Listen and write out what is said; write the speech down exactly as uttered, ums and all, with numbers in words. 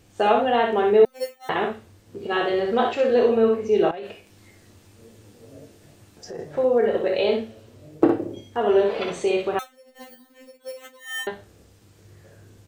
So I'm going to add my milk now. You can add in as much or as little milk as you like. So pour a little bit in, have a look and see if we have